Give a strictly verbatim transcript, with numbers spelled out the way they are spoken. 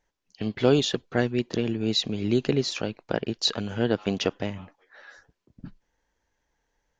Employees of private railways may legally strike, but it's unheard of in Japan.